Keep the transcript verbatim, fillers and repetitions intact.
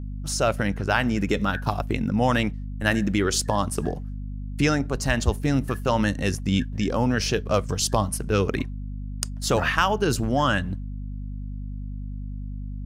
I'm suffering because I need to get my coffee in the morning and I need to be responsible. Feeling potential, feeling fulfillment is the, the ownership of responsibility. So how does one